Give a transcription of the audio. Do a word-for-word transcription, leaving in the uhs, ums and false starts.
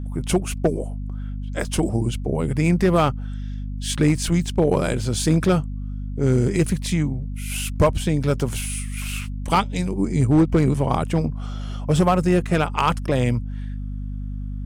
to spor, altså to hovedspor. Ikke? Det ene, det var Slade Sweet-sporet, altså singler, øh, effektive pop-singler, der sprang ind i hovedet på en ud fra radioen. Og så var der det, jeg kalder art glam.